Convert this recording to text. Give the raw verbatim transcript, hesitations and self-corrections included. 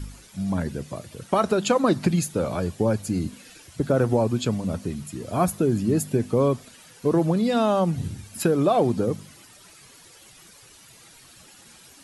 mai departe. Partea cea mai tristă a ecuației pe care vă aducem în atenție astăzi este că România se laudă